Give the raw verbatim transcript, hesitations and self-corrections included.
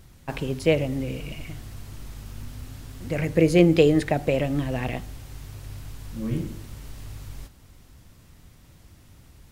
Aquests eren de, de representants cap eren a d'ara. Oui.